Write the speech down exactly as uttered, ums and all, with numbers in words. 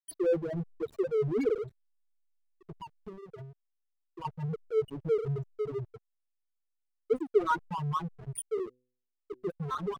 So again, for several years, we have seen them like on the surgery here in the city. This is where I found my country, because when I want